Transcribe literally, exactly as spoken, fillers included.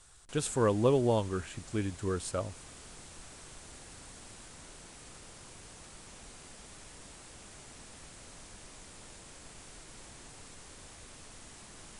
Just for a little longer, she pleaded to herself.